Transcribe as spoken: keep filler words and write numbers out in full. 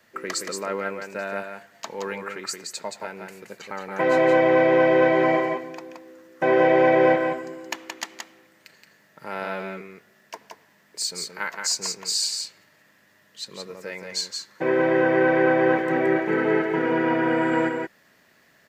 Increase the low end there, or increase the top end for the clarinet. Um, some accents, some other things.